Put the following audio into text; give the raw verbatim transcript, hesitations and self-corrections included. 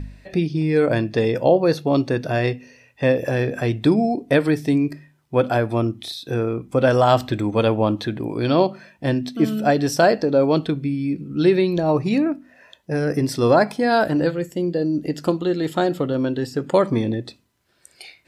happy here, and they always want that I I, I do everything what I want, uh, what I love to do, what I want to do, you know. And mm. if I decide that I want to be living now here uh, in Slovakia and everything, then it's completely fine for them, and they support me in it.